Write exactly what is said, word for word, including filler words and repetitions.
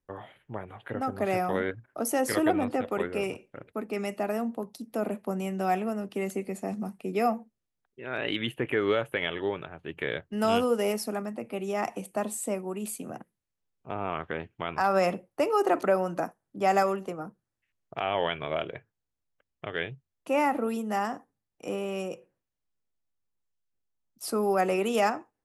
Oh, bueno, creo que No no se creo. puede, O sea, creo que no solamente se puede porque, romper. porque me tardé un poquito respondiendo algo, no quiere decir que sabes más que yo. Ya, y viste que dudaste en algunas, así que... No mm. dudé, solamente quería estar segurísima. Ah, ok, bueno. A ver, tengo otra pregunta, ya la última. Ah, bueno, dale. Ok. ¿Qué arruina eh, su alegría?